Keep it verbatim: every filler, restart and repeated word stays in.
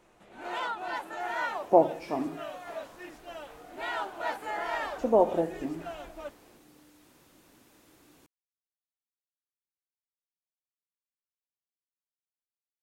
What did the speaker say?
Po čom? Čo bolo predtým?